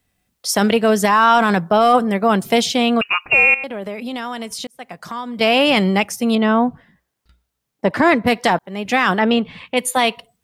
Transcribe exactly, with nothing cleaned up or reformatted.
somebody goes out on a boat and they're going fishing with a kid or they're, you know, and it's just like a calm day. And next thing you know, the current picked up and they drowned. I mean, it's like,